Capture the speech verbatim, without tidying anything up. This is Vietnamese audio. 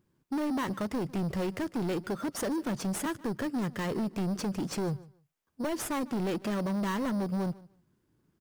nơi bạn có thể tìm thấy các tỷ lệ cược hấp dẫn và chính xác từ các nhà cái uy tín trên thị trường. Website tỷ lệ kèo bóng đá là một nguồn